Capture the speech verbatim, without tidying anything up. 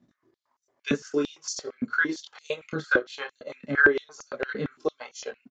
This leads to increased pain perception in areas under inflammation.